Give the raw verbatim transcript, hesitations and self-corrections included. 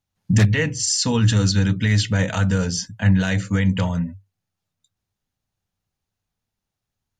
The dead soldiers were replaced by others, and life went on.